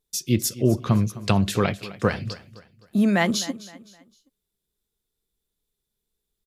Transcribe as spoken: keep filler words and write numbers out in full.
it's all come down to like brand. You mentioned